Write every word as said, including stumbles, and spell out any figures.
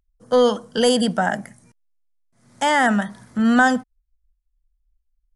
L, ladybug. M, monkey.